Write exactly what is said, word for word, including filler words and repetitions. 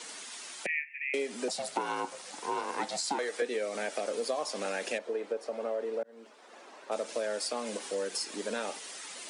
Anthony, this is the, uh, I just saw your video and I thought it was awesome, and I can't believe that someone already learned how to play our song before it's even out.